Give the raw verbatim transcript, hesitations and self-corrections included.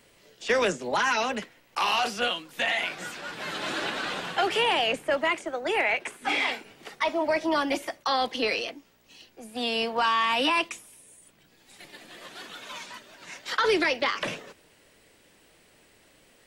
Sure was loud. Awesome, thanks. Okay, so back to the lyrics. Okay, I've been working on this all period. Z Y X. I'll be right back.